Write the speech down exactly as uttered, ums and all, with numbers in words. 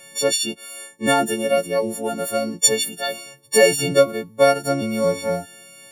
Cześć, na antenie radia U W M F M. Cześć, witaj. Cześć, dzień dobry, bardzo mi miło, że